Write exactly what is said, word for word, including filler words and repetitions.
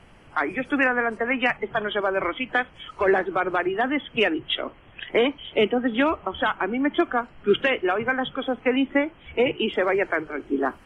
Ah, yo estuviera delante de ella, esta no se va de rositas con las barbaridades que ha dicho. ¿Eh? Entonces yo, o sea, a mí me choca que usted la oiga las cosas que dice, ¿eh? Y se vaya tan tranquila.